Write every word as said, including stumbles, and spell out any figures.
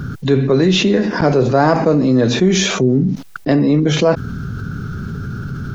De polysje hat it wapen yn it hús fûn en yn beslach.